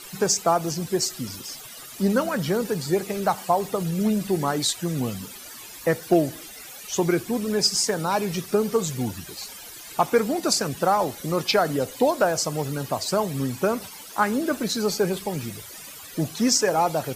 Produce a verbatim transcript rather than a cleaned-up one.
testadas em pesquisas. E não adianta dizer que ainda falta muito mais que um ano. É pouco, sobretudo nesse cenário de tantas dúvidas. A pergunta central que nortearia toda essa movimentação, no entanto, ainda precisa ser respondida. O que será da reforma?